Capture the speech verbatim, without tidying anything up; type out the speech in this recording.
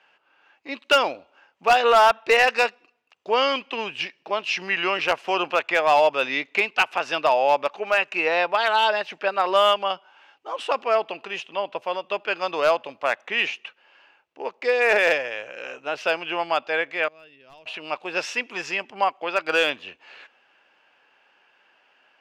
Então, vai lá, pega quantos, quantos milhões já foram para aquela obra ali, quem está fazendo a obra, como é que é, vai lá, mete o pé na lama. Não só para o Elton Cristo, não, estou falando, estou pegando o Elton para Cristo, porque nós saímos de uma matéria que é uma coisa simplesinha para uma coisa grande.